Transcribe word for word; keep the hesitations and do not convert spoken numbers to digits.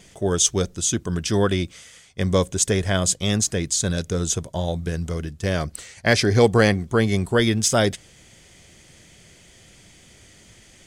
Of course, with the supermajority in both the State House and State Senate, those have all been voted down. Asher Hillbrand bringing great insight.